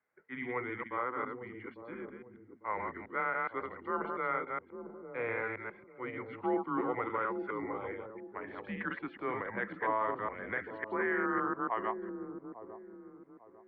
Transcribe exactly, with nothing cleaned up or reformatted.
eighty-one to eighty-five, as we just did. Um, we go back, so that's my thermostat, and well, you can scroll through all my devices, so my, my speaker system, my Xbox, my Nexus player, I've got